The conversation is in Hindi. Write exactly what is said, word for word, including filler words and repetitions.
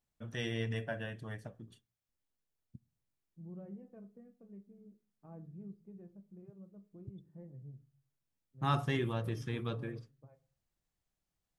थे, देखा जाए तो ऐसा कुछ। बुराइयां करते हैं पर लेकिन आज भी उसके जैसा प्लेयर मतलब कोई है नहीं। हाँ, मेरे सही हिसाब से बात है, तो सही बात है। भाई